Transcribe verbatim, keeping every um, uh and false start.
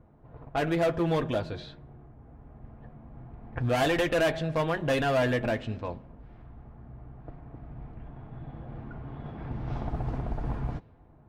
and we have two more classes. Validator action form and Dyna validator action form.